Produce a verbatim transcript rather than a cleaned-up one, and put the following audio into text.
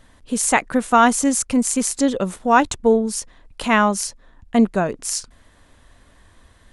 His sacrifices consisted of white bulls, cows, and goats.